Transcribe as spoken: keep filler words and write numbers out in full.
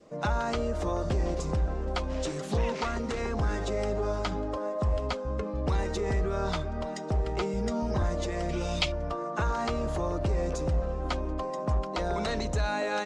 I forget chifukwa nde mwachedwa mwachedwa inu mwachedwa I forget yeah. Unanditaya